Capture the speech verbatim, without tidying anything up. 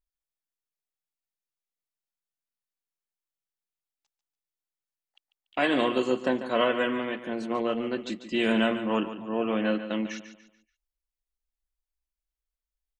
Aynen orada zaten karar verme mekanizmalarında ciddi önem rol, rol oynadıklarını düşünüyorum.